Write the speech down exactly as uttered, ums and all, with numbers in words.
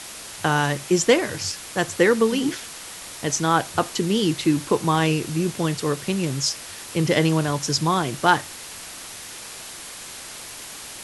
uh, is theirs. That's their belief. It's not up to me to put my viewpoints or opinions into anyone else's mind. But